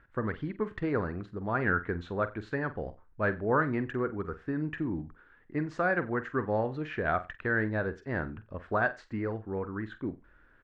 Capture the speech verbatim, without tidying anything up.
From a heap of tailings, the miner can select a sample by boring into it with a thin tube, inside of which revolves a shaft carrying at its end a flat steel rotary scoop.